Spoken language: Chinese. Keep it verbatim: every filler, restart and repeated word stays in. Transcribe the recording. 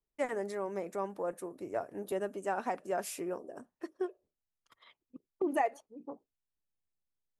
荐的这种美妆博主比较，你觉得比较还比较实用的，重在平衡。